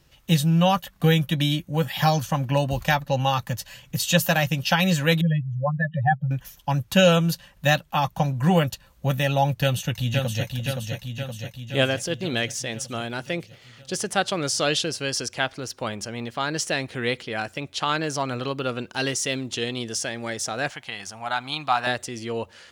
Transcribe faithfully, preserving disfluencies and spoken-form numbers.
is not going to be withheld from global capital markets. It's just that I think Chinese regulators want that to happen on terms that are congruent with their long-term strategic objectives. Yeah, that certainly makes sense, Mo. And I think just to touch on the socialist versus capitalist point, I mean, if I understand correctly, I think China is on a little bit of an L S M journey the same way South Africa is. And what I mean by that is your